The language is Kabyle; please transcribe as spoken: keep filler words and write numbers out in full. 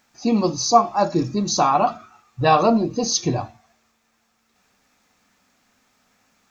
Timeḍsa akked timseɛṛeq daɣen d tasekla.